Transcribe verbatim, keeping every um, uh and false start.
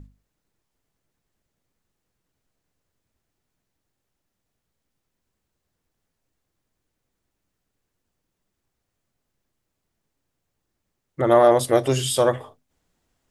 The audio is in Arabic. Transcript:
انا ما سمعتوش الصراحة.